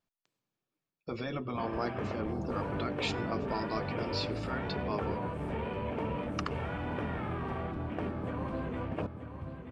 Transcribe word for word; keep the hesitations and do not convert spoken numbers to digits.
Available on microfilm, the reproduction of all documents referred to above.